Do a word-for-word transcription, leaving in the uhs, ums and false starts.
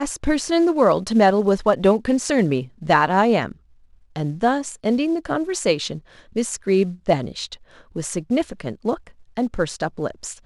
last person in the world to meddle with what don't concern me, that I am." And thus, ending the conversation, Miss Greeb vanished, with significant look and pursed up lips.